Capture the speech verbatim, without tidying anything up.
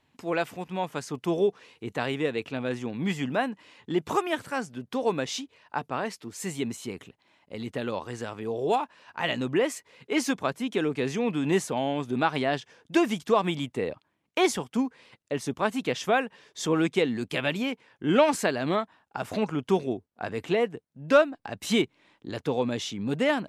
pour l'affrontement face au taureau est arrivé avec l'invasion musulmane, les premières traces de tauromachie apparaissent au seizième siècle. Elle est alors réservée au roi, à la noblesse, et se pratique à l'occasion de naissances, de mariages, de victoires militaires. Et surtout, elle se pratique à cheval, sur lequel le cavalier, lance à la main, affronte le taureau, avec l'aide d'hommes à pied. La tauromachie moderne